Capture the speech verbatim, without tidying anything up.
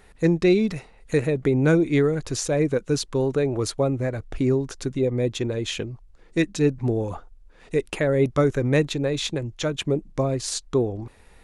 Indeed, it had been no error to say that this building was one that appealed to the imagination. It did more. It carried both imagination and judgment by storm.